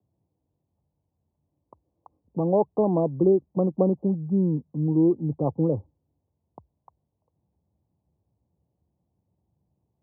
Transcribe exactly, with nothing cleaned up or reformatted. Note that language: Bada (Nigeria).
Mangoka mablek manik-manik ujing ngulu nikahkule.